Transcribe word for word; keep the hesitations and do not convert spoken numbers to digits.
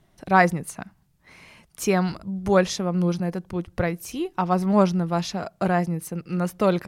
разница, тем больше вам нужно этот путь пройти, а, возможно, ваша разница настолько